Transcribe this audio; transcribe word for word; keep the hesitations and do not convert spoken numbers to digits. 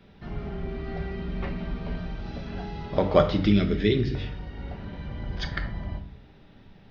Oh Gott, die Dinger bewegen sich.